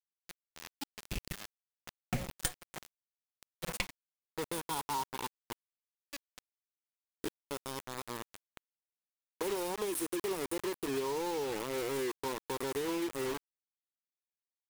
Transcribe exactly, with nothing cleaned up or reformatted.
Bueno, déjame decirte que la gente prefirió eh, eh, correr un,